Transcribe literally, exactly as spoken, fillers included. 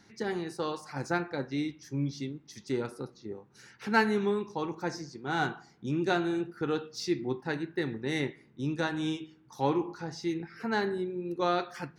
일 장에서 사 장까지 중심 주제였었지요. 하나님은 거룩하시지만 인간은 그렇지 못하기 때문에 인간이 거룩하신 하나님과 같은